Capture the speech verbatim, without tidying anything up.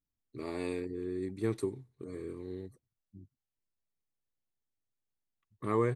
Bah, euh, bientôt. Euh, on- Ah ouais?